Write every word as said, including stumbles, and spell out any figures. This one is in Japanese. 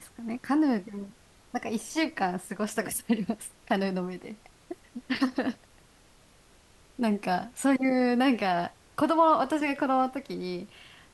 ですかね。カヌーで、なんか一週間過ごしたことあります。カヌーの上で。なんか、そういう、なんか、子供、私が子供の時に、